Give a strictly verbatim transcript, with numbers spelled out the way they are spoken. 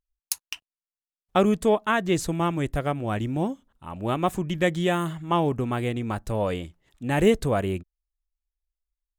Arutwo a Jesũ mamwĩtaga mwarimũ, amwe amabundithagia maũndũ mageni matoĩ. Na rĩtwa rĩngĩ